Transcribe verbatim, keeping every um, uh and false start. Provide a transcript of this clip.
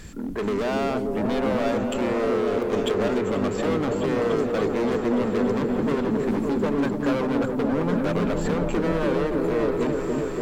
Delegar primero hay que entregar la información hacia, para que ella tenga un diagnóstico de lo que significan cada una de las comunas, la relación que debe haber eh,